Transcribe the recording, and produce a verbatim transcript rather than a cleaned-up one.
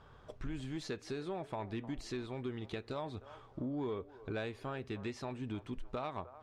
plus vu cette saison, enfin début de saison deux mille quatorze, où euh, la F un était descendue de toutes parts.